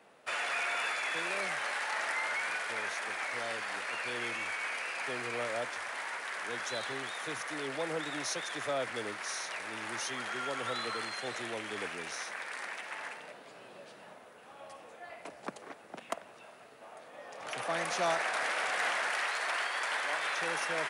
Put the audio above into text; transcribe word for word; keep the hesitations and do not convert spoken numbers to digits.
Of crowd appearing something like that. Whitechapel, fifty, one hundred sixty-five minutes, and he received the one hundred forty-one deliveries. It's a fine shot. Long chase here